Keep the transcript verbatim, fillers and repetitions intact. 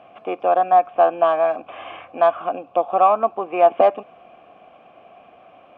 τώρα να, να, να, το χρόνο που διαθέτουν